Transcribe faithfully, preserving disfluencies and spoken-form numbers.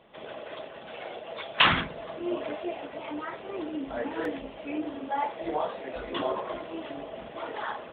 I agree.